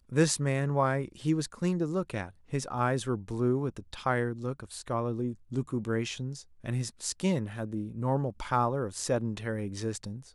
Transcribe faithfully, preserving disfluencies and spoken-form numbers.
This man, why, he was clean to look at. His eyes were blue with the tired look of scholarly lucubrations, and his skin had the normal pallor of sedentary existence.